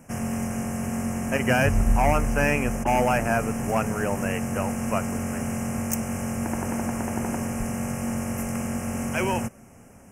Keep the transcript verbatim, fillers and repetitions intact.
Hey guys, all I'm saying is all I have is one real nade. Don't fuck with me. I will